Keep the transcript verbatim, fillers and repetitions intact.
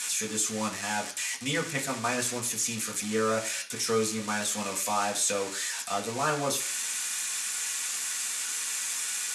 For this one, have near pick on minus one fifteen for Vieira, Petrosian minus one oh five. So uh, the line was